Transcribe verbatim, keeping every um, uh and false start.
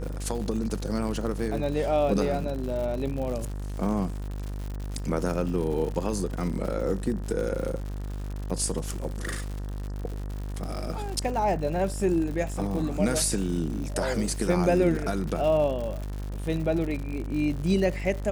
الفوضى اللي انت بتعملها ومش عارف ايه. انا ليه اه ليه انا اللي الم وراه. اه بعدها قال له بهزر يا عم اكيد هتصرف في الامر. ف... آه كالعاده نفس اللي بيحصل آه كل مره، نفس التحميس كده على القلب. اه فين بالور يديلك حته